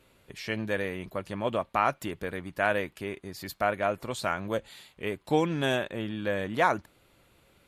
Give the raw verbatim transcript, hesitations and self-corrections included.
scendere in qualche modo a patti e per evitare che eh, si sparga altro sangue eh, con eh, il, gli altri